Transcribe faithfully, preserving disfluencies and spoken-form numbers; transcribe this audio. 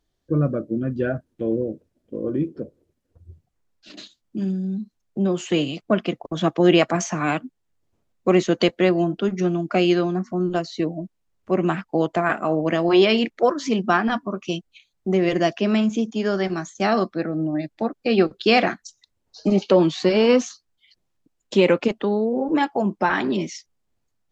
Con las vacunas ya todo, todo listo. Mm, no sé, cualquier cosa podría pasar. Por eso te pregunto, yo nunca he ido a una fundación por mascota. Ahora voy a ir por Silvana porque de verdad que me ha insistido demasiado, pero no es porque yo quiera. Entonces, quiero que tú me acompañes.